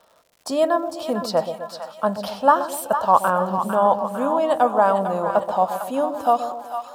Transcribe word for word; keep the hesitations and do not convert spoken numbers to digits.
Díanam cinnte, an clas atá ann ná ruúin a rownú atá fiúntach